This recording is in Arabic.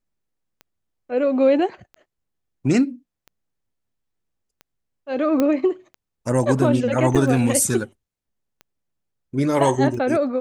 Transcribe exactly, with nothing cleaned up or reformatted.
فاروق جويدة. مين؟ فاروق جويدة. أروى جودة هو مش مين؟ ده أروى جوده كاتب دي ولا ايه؟ ممثله. مين أروى لا، جوده دي؟ فاروق